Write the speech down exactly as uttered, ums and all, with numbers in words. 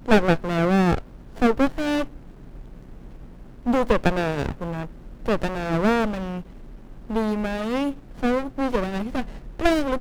หลักๆแล้วว่าเขาก็แค่ดูเจตนาคุณนัทเจตนาว่ามันดีไหมเขามีเจตนาที่จะแกล้งหรือ